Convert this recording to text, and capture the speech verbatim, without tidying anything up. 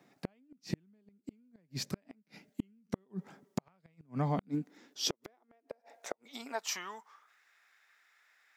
Der er ingen tilmelding, ingen registrering, ingen bøvl, bare ren underholdning. Så hver mandag klokken enogtyve